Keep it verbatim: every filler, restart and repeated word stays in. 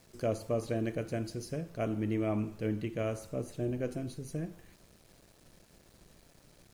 के आसपास रहने का चांसेस है, कल मिनिमम ट्वेंटी के आसपास रहने का चांसेस है।